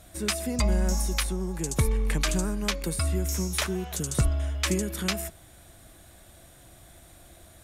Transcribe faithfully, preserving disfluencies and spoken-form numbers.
Es ist viel mehr, als du zugibst. Kein Plan, ob das hier für uns gut ist. Wir treffen